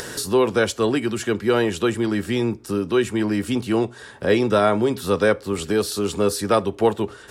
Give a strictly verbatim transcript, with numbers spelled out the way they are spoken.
Vencedor desta Liga dos Campeões dois mil e vinte dois mil e vinte e um, ainda há muitos adeptos desses na cidade do Porto.